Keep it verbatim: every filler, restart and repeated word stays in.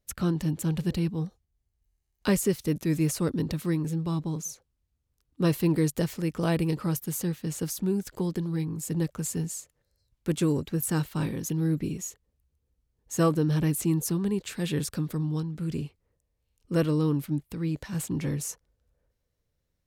its contents onto the table. I sifted through the assortment of rings and baubles, my fingers deftly gliding across the surface of smooth golden rings and necklaces, bejeweled with sapphires and rubies. Seldom had I seen so many treasures come from one booty, let alone from three passengers.